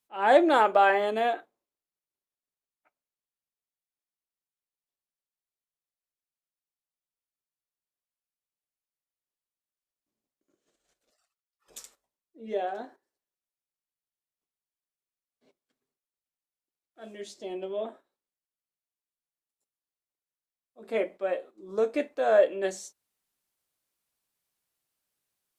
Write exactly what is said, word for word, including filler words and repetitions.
I'm not buying it. Yeah. Understandable. Okay, but look at the